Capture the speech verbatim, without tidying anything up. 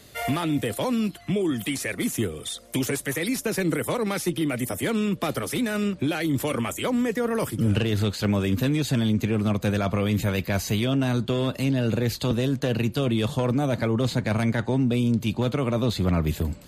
Mantefont Multiservicios. Tus especialistas en reformas y climatización patrocinan la información meteorológica. Riesgo extremo de incendios en el interior norte de la provincia de Castellón, alto en el resto del territorio. Jornada calurosa que arranca con veinticuatro grados. Iván Albizu.